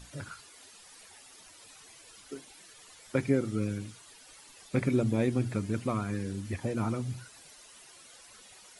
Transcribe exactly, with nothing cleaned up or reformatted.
فاكر فاكر لما ايمن كان بيطلع بيحيي العلم.